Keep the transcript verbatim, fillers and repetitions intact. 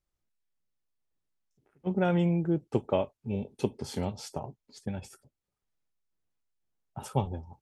プログラミングとかもちょっとしましたしてないですか？あ、そうなんだよ。